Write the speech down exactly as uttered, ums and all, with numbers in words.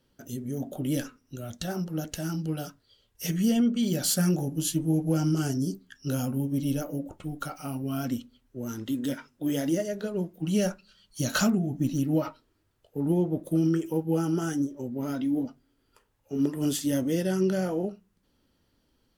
ebyokulya ng'atambulatambula. Ebyembi yasanga obuzibu obw'amaanyi ng'aluubirira okutuuka awaali Wandiga gwe yali ayagala okulya yakaluubirirwa olw'obukuumi obw'amaanyi obwaliwo. Omulunzi yabeeranga awo